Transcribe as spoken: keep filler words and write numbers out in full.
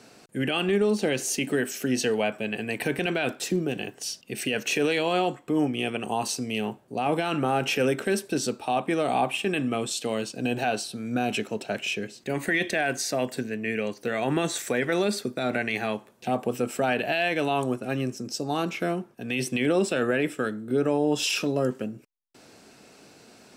Udon noodles are a secret freezer weapon, and they cook in about two minutes. If you have chili oil, boom, you have an awesome meal. Laogan Ma Chili Crisp is a popular option in most stores, and it has some magical textures. Don't forget to add salt to the noodles. They're almost flavorless without any help. Top with a fried egg along with onions and cilantro, and these noodles are ready for a good old slurping.